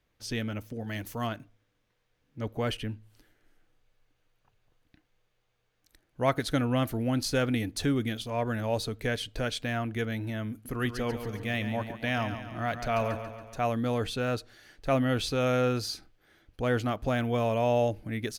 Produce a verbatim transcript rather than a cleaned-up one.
see him in a four-man front. No question. Rocket's going to run for one seventy and two against Auburn and also catch a touchdown, giving him three, three total, total for the game. game. Mark it down. down. All right, Tyler. Tyler. Tyler Miller says. Tyler Miller says Blair's not playing well at all. When he gets